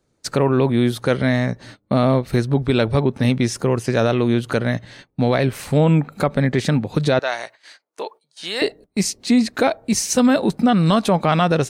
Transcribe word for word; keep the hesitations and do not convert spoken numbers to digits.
बीस करोड़ लोग यूज़ कर रहे हैं, फेसबुक भी लगभग उतने ही बीस करोड़ से ज़्यादा लोग यूज़ कर रहे हैं, मोबाइल फ़ोन का पेनिट्रेशन बहुत ज़्यादा है। तो ये इस चीज़ का इस समय उतना न चौंकाना दरअसल